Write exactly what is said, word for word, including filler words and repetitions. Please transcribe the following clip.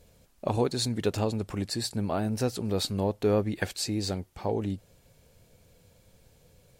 Auch heute sind wieder tausende Polizisten im Einsatz, um das Nordderby F C Sankt Pauli